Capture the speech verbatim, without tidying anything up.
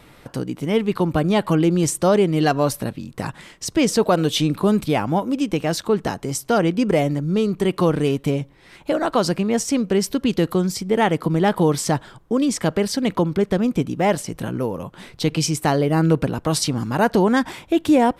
di tenervi compagnia con le mie storie nella vostra vita. Spesso quando ci incontriamo mi dite che ascoltate storie di brand mentre correte. È una cosa che mi ha sempre stupito, è considerare come la corsa unisca persone completamente diverse tra loro. C'è chi si sta allenando per la prossima maratona e chi è